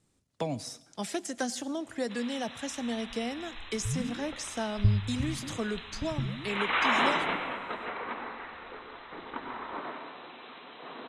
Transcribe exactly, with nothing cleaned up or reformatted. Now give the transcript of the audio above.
pense. En fait, c'est un surnom que lui a donné la presse américaine, et c'est vrai que ça illustre le poids et le pouvoir